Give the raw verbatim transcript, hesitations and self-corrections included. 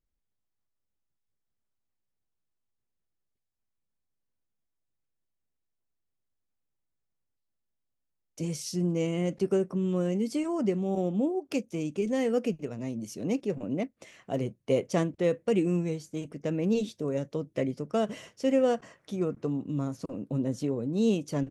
ですね。っていうか、もう エヌジーオー でも儲けていけないわけではないんですよね、基本ね。あれって、ちゃんとやっぱり運営していくために人を雇ったりとか、それは企業ともまあそう同じように、ちゃん